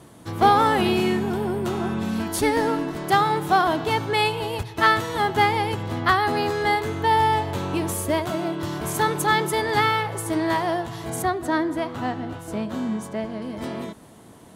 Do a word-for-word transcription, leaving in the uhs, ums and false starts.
For you too, don't forget me, I beg. I remember you said sometimes it lasts in love, sometimes it hurts instead.